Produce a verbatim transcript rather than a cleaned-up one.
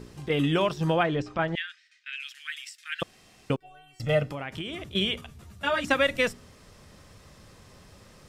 de Lords Mobile España. Los Mobile Hispanos lo podéis ver por aquí. Y ahora vais a ver que es